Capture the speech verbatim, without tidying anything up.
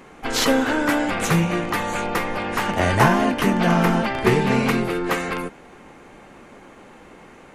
and I cannot believe